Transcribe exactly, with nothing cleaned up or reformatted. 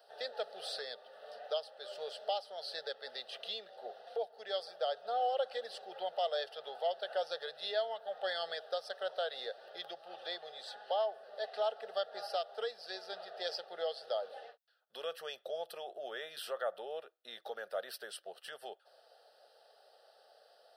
oitenta por cento das pessoas passam a ser dependente químico por curiosidade. Na hora que ele escuta uma palestra do Walter Casagrande e é um acompanhamento da Secretaria e do Poder Municipal, é claro que ele vai pensar três vezes antes de ter essa curiosidade. Durante o encontro, o ex-jogador e comentarista esportivo